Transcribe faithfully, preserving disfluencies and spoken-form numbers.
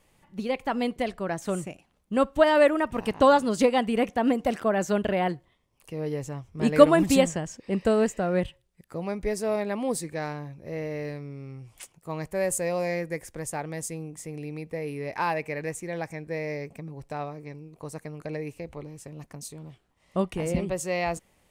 directamente al corazón. Sí. No puede haber una porque ah. todas nos llegan directamente al corazón real. Qué belleza. Me ¿Y cómo mucho. empiezas en todo esto? A ver. ¿Cómo empiezo en la música? Eh, con este deseo de, de expresarme sin, sin límite y de, ah, de querer decir a la gente que me gustaba, que, cosas que nunca le dije, pues le decía en las canciones. Ok. Así empecé a